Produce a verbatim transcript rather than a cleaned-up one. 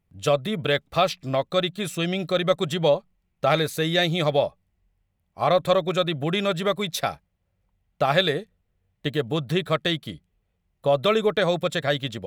ଯଦି ବ୍ରେକ୍‌ଫାଷ୍ଟ ନକରିକି ସ୍ୱିମିଂ କରିବାକୁ ଯିବ, ତା'ହେଲେ ସେଇଆ ହିଁ ହବ । ଆର ଥରକୁ ଯଦି ବୁଡ଼ି ନ ଯିବାକୁ ଇଚ୍ଛା, ତା'ହେଲେ ଟିକେ ବୁଦ୍ଧି ଖଟେଇକି କଦଳୀ ଗୋଟେ ହଉ ପଛେ ଖାଇକି ଯିବ ।